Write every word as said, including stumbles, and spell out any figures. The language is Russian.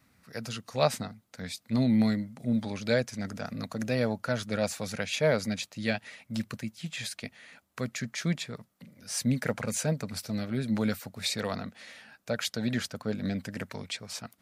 это же классно. То есть, ну, мой ум блуждает иногда, но когда я его каждый раз возвращаю, значит, я гипотетически по чуть-чуть с микропроцентом становлюсь более фокусированным. Так что, видишь, такой элемент игры получился.